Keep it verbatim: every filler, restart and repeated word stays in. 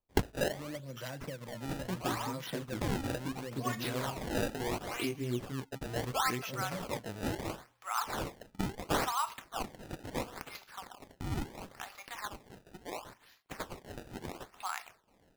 Aviation Administration. Bravo. Soft. I think I have. Fine.